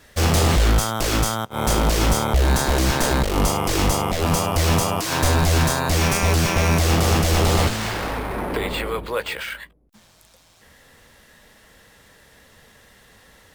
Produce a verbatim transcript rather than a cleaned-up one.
Ты чего плачешь?